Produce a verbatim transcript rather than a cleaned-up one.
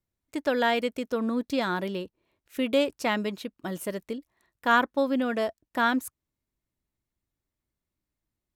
ആയിരത്തിതൊള്ളായിരത്തിതൊണ്ണൂറ്റിയാറിലെ FIDE championship മത്സരത്തിൽ കാർപോവിനോട് Kamsky